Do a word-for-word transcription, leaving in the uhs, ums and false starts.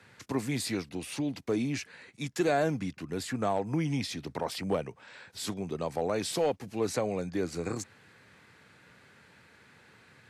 províncias do sul do país e terá âmbito nacional no início do próximo ano. Segundo a nova lei, só a população holandesa